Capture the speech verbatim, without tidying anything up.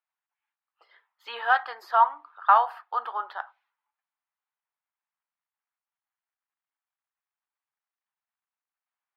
Sie hört den Song rauf und runter.